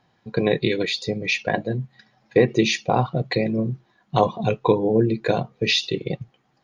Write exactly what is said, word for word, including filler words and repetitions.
Erkrankungen ihre Stimme spenden, wird die Spracherkennung auch Alkoholiker verstehen.